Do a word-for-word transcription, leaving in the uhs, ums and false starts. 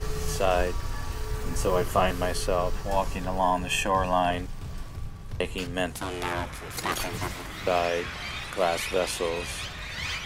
side. And so I find myself walking along the shoreline, taking mental notes of side glass vessels